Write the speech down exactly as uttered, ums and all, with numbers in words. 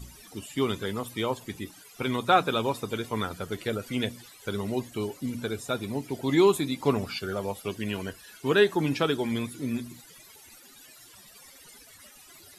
discussione tra i nostri ospiti, prenotate la vostra telefonata, perché alla fine saremo molto interessati, molto curiosi di conoscere la vostra opinione. Vorrei cominciare con un...